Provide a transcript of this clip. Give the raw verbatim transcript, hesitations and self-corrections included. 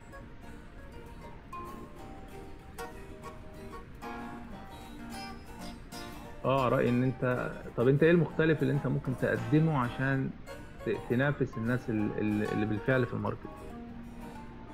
اه رأيي ان انت، طب انت ايه المختلف اللي انت ممكن تقدمه عشان ت- تنافس الناس ال- ال- اللي بالفعل في الماركت؟